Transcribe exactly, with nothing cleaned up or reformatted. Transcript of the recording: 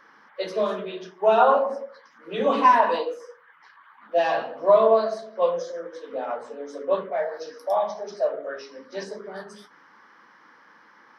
It's going to be twelve new habits that grow us closer to God. So there's a book by Richard Foster, Celebration of Disciplines.